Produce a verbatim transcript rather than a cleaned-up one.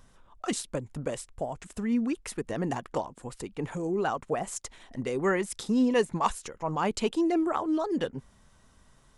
I spent the best part of three weeks with them in that godforsaken hole out west, and they were as keen as mustard on my taking them round London."